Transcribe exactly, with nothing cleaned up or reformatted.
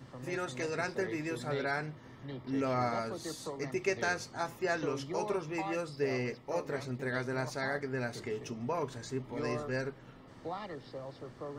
deciros que durante el vídeo saldrán las etiquetas hacia los otros vídeos de otras entregas de la saga de las que he hecho un box, así podéis ver